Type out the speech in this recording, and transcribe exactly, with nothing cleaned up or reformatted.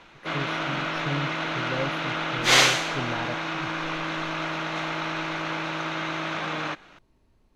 This changed the life of the world dramatically.